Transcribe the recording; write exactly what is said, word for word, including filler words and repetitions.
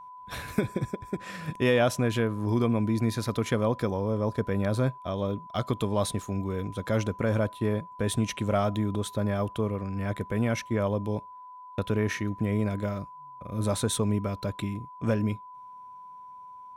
Je jasné, že v hudobnom biznise sa točia veľké love, veľké peniaze, ale ako to vlastne funguje? Za každé prehratie pesničky v rádiu dostane autor nejaké peniažky, alebo sa to rieši úplne inak a zase som iba taký veľmi?